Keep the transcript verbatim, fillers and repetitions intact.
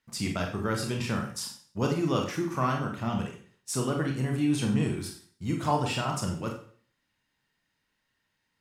To you by Progressive Insurance. Whether you love true crime or comedy, celebrity interviews or news, you call the shots on what...